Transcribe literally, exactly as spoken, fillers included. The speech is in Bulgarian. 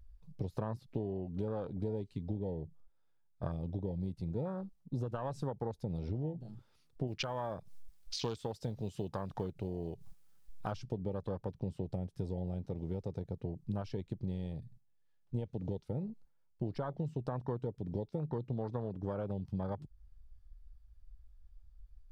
пространството, гледа, гледайки Google, uh, Google митинга, задава се въпросите на живо, да. Получава свой собствен консултант, който аз ще подбера този път консултантите за онлайн търговията, тъй като нашия екип не е, не е подготвен. Получава консултант, който е подготвен, който може да му отговаря, да му помага